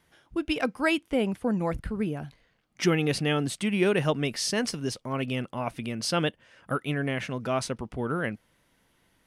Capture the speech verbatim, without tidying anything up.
would be a great thing for North Korea. Joining us now in the studio to help make sense of this on-again, off-again summit, our international gossip reporter and